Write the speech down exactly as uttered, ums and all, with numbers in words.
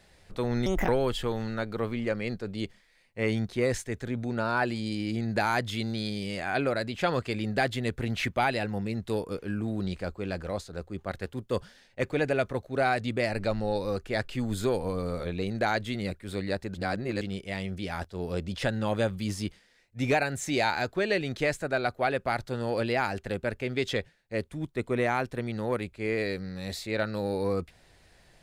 un incrocio, un aggrovigliamento di eh, inchieste, tribunali, indagini. Allora, diciamo che l'indagine principale, al momento eh, l'unica, quella grossa da cui parte tutto, è quella della Procura di Bergamo, eh, che ha chiuso eh, le indagini, ha chiuso gli atti degli anni e ha inviato eh, diciannove avvisi di garanzia. Quella è l'inchiesta dalla quale partono le altre, perché invece eh, tutte quelle altre minori che mh, si erano